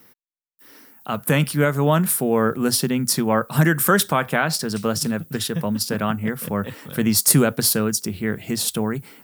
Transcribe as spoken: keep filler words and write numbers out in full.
Uh, thank you, everyone, for listening to our one hundred first podcast. It was a blessing to have Bishop Olmsted on here for, for these two episodes to hear his story.